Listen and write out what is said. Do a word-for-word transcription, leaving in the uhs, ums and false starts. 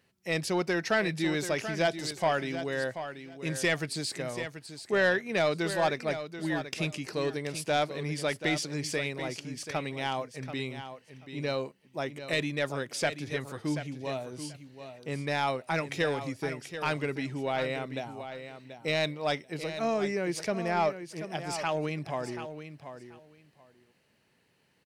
And so what they're trying to do so is like he's at this party like where, party where in San Francisco, in San Francisco where you know there's where, a lot of like you know, weird kinky clothing and stuff, and he's like basically saying like he's coming out and being, you know, like Eddie never accepted him for who he was, and now I don't care what he thinks. I'm going to be who I am now. And like it's like oh you know he's coming out at this Halloween party.